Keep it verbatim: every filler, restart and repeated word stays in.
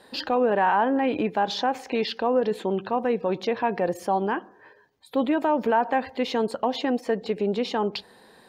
Szkoły Realnej i Warszawskiej Szkoły Rysunkowej Wojciecha Gersona studiował w latach tysiąc osiemset dziewięćdziesiąt czwarty